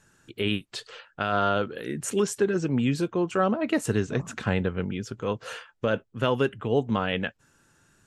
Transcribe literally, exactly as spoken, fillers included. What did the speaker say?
eight. Uh, it's listed as a musical drama. I guess it is. It's kind of a musical, but Velvet Goldmine.